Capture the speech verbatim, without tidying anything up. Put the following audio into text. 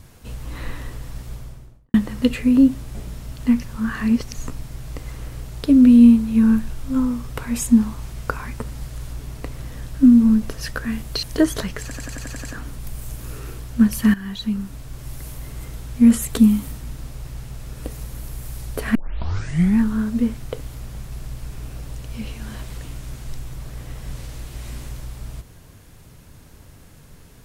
under the tree next to the house. It can be in your little personal garden. I'm going to scratch just like so, massaging your skin, tighten a little bit if you let me.